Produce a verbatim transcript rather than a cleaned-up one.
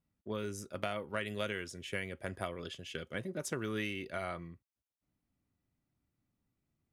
was about writing letters and sharing a pen pal relationship. I think that's a really um,